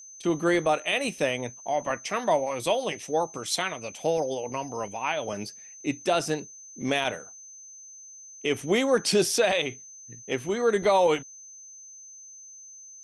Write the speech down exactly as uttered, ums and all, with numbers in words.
to agree about anything. Oh, but Timbo is only four percent of the total number of Iowans. It doesn't matter. If we were to say, if we were to go